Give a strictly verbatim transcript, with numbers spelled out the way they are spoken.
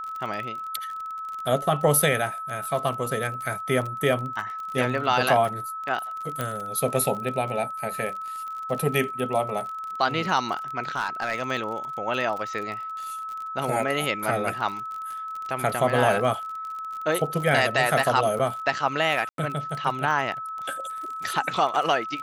ทำไมพี่แล้วตอนโปรเซสอ่ะอ่าเข้าตอนโปรเซสยังอ่ะเตรียมเตรียมอ่ะเตรียมเรียบร้อยแล้วก็เอ่อส่วนผสมเรียบร้อยหมดแล้วโอเควัตถุดิบเรียบร้อยหมดแล้วตอนที่ทำอ่ะมันขาดอะไรก็ไม่รู้ผมก็เลยออกไปซื้อไงแล้วผมไม่ได้เห็นมันมาทำจำจำไม่ได้ป่ะเอ้ยครบทุกอย่างแต่แต่แต่คำแต่คำแรกอ่ะที่มันทำได้อ่ะขาดความอร่อยจ